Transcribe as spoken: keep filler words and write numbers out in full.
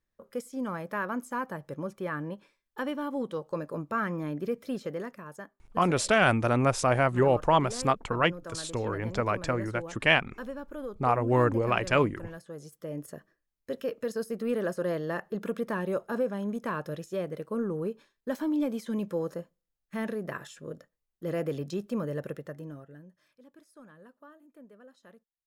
che sino a età avanzata e per molti anni aveva avuto come compagna e direttrice della casa. Understand that unless I have your promise not to write the story until I tell you that you can, not a word will I tell you. Nella sua esistenza, perché per sostituire la sorella, il proprietario aveva invitato a risiedere con lui la famiglia di suo nipote, Henry Dashwood, l'erede legittimo della proprietà di Norland e la persona alla quale intendeva lasciare